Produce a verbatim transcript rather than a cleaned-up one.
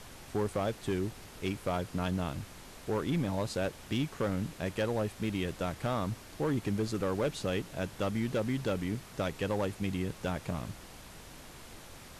four five two, eight five nine nine, or email us at b crone at get a life media dot com, or you can visit our website at w w w dot get a life media dot com.